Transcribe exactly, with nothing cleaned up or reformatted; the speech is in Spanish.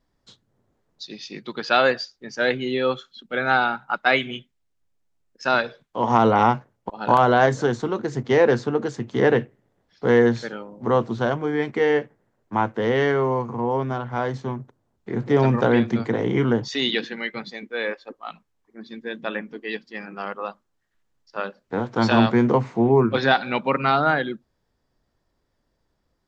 Sí, sí, tú qué sabes, quién sabe si ellos superen a, a Tiny, ¿sabes? Ojalá, Ojalá, ojalá, eso, eso es lo que se quiere, eso es lo que se quiere. Pues, pero bro, tú sabes muy bien que Mateo, Ronald, Jason, ellos la tienen están un talento rompiendo. increíble. Sí, yo soy muy consciente de eso, hermano. Soy consciente del talento que ellos tienen, la verdad, ¿sabes? La O están sea, rompiendo full. o sea, no por nada el